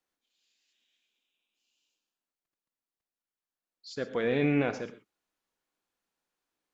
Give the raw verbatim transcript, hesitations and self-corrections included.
Se pueden hacer